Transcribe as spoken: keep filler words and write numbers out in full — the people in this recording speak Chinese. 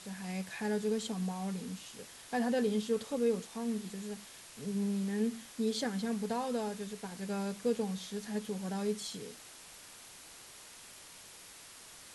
还开了这个小猫零食，而它的零食又特别有创意，就是你能你想象不到的，就是把这个各种食材组合到一起，